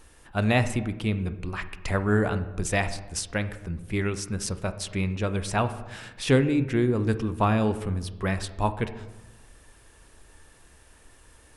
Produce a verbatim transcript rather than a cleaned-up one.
Unless he became the Black Terror and possessed the strength and fearlessness of that strange other self, Shirley drew a little vial from his breast pocket